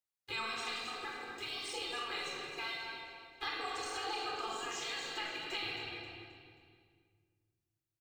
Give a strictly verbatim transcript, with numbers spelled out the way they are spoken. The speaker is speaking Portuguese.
É um efeito compreensível mesmo, né? Aconteceu com todos os dias o tempo inteiro.